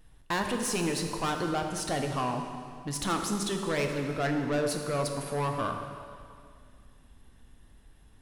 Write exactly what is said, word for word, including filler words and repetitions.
After the seniors had quietly left the study hall, Miss Thompson stood gravely regarding the rows of girls before her.